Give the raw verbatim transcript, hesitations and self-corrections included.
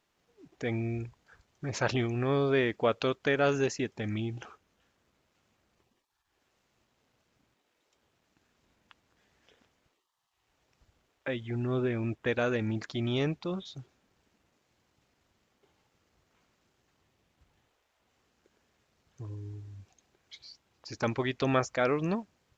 Ten- Me salió uno de cuatro teras de siete mil. Hay uno de un tera de mil quinientos. Mm, sí está un poquito más caros, ¿no?